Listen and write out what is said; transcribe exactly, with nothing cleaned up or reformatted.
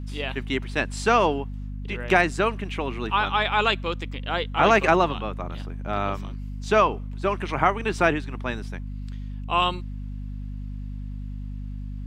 Yeah. fifty-eight percent. So, dude, right. guys, zone control is really fun. I, I, I like both. The, I, I, I like. I love them both, honestly. Yeah, um, both so, zone control. How are we going to decide who's going to play in this thing? Um.